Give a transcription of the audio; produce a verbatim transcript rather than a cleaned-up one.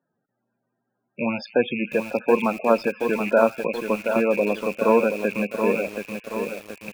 Una specie di piattaforma quasi a fior d'acqua sorgeva dalla sua prora e permetteva